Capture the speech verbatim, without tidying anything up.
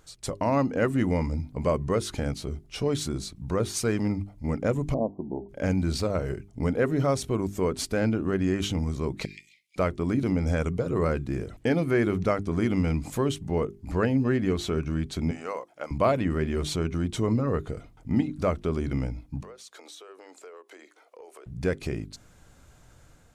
To arm every woman about breast cancer, choices, breast saving whenever possible and desired. When every hospital thought standard radiation was okay, Doctor Lederman had a better idea. Innovative Doctor Lederman first brought brain radiosurgery to New York and body radiosurgery to America. Meet Doctor Lederman, breast conserving therapy over decades.